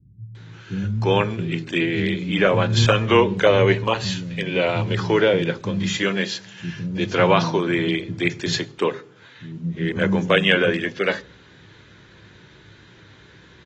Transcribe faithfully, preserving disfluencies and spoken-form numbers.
con este, ir avanzando cada vez más en la mejora de las condiciones de trabajo de, de este sector. Eh, me acompaña la directora